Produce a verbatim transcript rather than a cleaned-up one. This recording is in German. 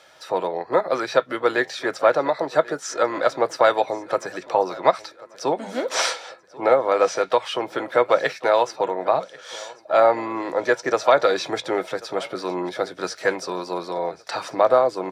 Ne? Also ich habe mir überlegt, ich will jetzt weitermachen. Ich habe jetzt ähm, erstmal zwei Wochen tatsächlich Pause gemacht, so, mhm. ne? Weil das ja doch schon für den Körper echt eine Herausforderung war. Ähm, und jetzt geht das weiter. Ich möchte mir vielleicht zum Beispiel so ein, ich weiß nicht, ob ihr das kennt, so so so Tough Mudder, so ein